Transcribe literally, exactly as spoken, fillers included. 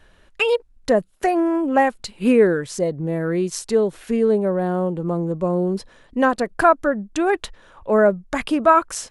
"Ain't a thing left here," said Mary, still feeling around among the bones. "Not a copper doit or a baccy box."